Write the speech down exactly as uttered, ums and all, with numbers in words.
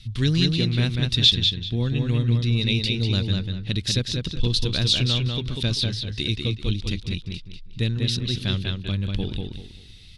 Brilliant young mathematician, born in Normandy in eighteen eleven, had accepted the post of astronomical professor at the École Polytechnique, then recently founded by Napoleon.